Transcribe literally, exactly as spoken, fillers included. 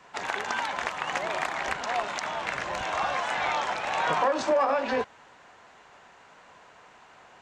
The first four hundred.